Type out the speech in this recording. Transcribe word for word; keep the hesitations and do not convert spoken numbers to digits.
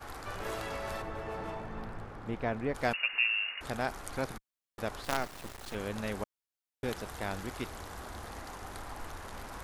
มีการเรียกการคณะรัฐมนตรีระดับชาติฉุกเฉินในวันเพื่อจัดการวิกฤต